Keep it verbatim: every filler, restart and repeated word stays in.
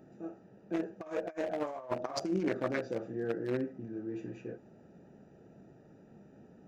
I, I, uh, I was thinking in the context of you're already in a relationship.